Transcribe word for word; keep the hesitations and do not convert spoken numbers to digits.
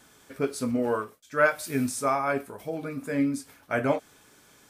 Put some more straps inside for holding things. I don't